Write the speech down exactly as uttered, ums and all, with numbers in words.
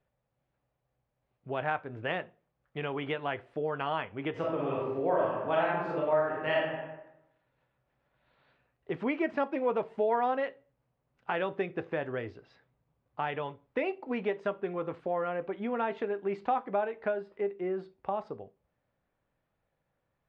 what happens then? You know, we get like four nine. We get something with a four on it. What happens to the market then? If we get something with a four on it, I don't think the Fed raises. I don't think we get something with a four on it, but you and I should at least talk about it because it is possible.